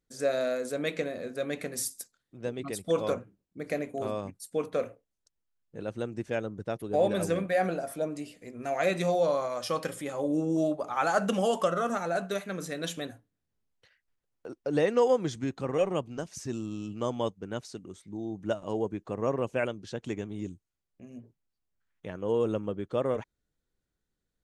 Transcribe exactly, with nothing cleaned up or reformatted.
ذا ذا ميكان ذا ميكانيست، ذا ميكانيك، اه. ترانسبورتر، ميكانيك اه، وسبورتر. الافلام دي فعلا بتاعته هو جميله من زمان قوي. بيعمل الافلام دي، النوعيه دي هو شاطر فيها، وعلى قد ما هو كررها على قد ما احنا ما زهقناش منها. لان هو مش بيكررها بنفس النمط بنفس الاسلوب، لا هو بيكررها فعلا بشكل جميل. مم. يعني هو لما بيكرر